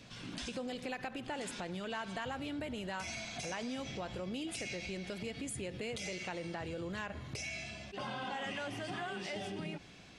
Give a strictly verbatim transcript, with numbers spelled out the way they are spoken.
y con el que la capital española da la bienvenida al año cuatro mil setecientos diecisiete del calendario lunar. Para nosotros es muy